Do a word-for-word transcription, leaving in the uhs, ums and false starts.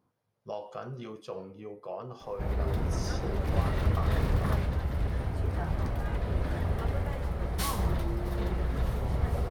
落緊要仲要趕去柴灣大排